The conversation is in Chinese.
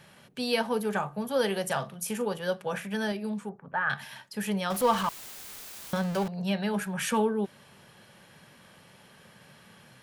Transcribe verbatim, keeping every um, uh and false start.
毕业后就找工作的这个角度，其实我觉得博士真的用处不大，就是你要做好，嗯，你都你也没有什么收入。